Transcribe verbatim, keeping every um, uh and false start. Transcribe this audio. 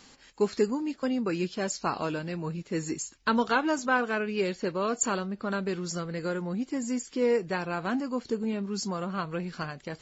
گفتگو می‌کنیم با یکی از فعالان محیط زیست. اما قبل از برقراری ارتباط سلام می‌کنم به روزنامه‌نگار محیط زیست که در روند گفتگوی امروز ما را همراهی خواهند کرد.